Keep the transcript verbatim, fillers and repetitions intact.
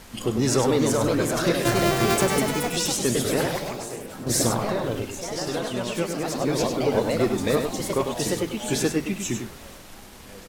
Désormais, désormais, les très faibles du système solaire sont à terme avec cela, bien sûr, que cette étude suit.